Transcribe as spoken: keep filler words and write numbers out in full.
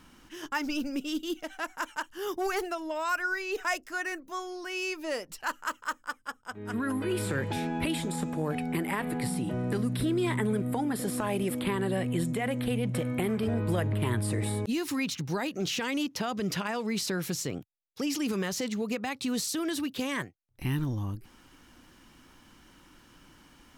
I mean me, win the lottery. I couldn't believe it. Through research, patient support, and advocacy, the Leukemia and Lymphoma Society of Canada is dedicated to ending blood cancers. You've reached bright and shiny tub and tile resurfacing. Please leave a message. We'll get back to you as soon as we can. Analog.